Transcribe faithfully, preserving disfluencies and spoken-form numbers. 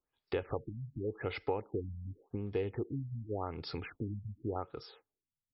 Der Verband Deutscher Sportjournalisten wählte Uwe Jahn zum Spieler des Jahres.